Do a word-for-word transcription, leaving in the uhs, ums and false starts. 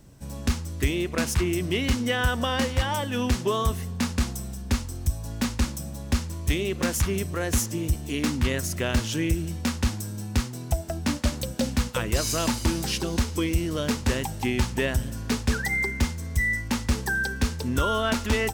Ты прости меня, моя любовь. Ты прости, прости и не скажи. А я забыл, что было до тебя. Но ответь